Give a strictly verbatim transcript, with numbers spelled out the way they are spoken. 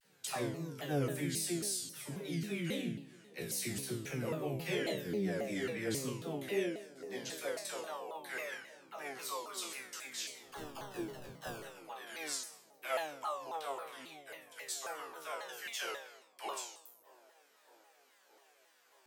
L V six E P S U two P OK yeah yeah yeah so OK Ninja Flex tone OK I mean it's always a good picture what it is it's the future